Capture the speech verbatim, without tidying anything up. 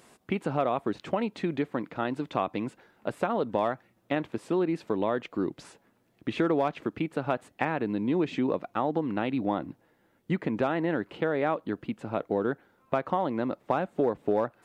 Pizza Hut offers twenty-two different kinds of toppings, a salad bar, and facilities for large groups. Be sure to watch for Pizza Hut's ad in the new issue of Album ninety-one. You can dine in or carry out your Pizza Hut order by calling them at five four four,